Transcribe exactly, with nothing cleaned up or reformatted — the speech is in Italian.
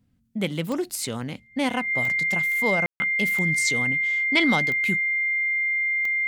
dell'evoluzione nel rapporto tra forma e funzione, nel modo più